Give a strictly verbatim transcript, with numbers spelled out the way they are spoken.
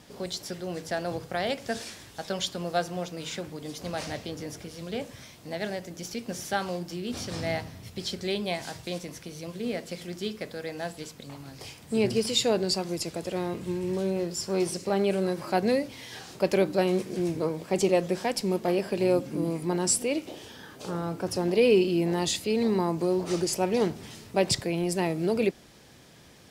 Хочется думать о новых проектах, о том, что мы, возможно, еще будем снимать на Пензенской земле. И, наверное, это действительно самое удивительное впечатление от Пензенской земли и от тех людей, которые нас здесь принимали. Нет, есть еще одно событие, которое мы свой запланированный выходной, в который плани... хотели отдыхать, мы поехали в монастырь к отцу Андрею, и наш фильм был благословлен. Батюшка, я не знаю, много ли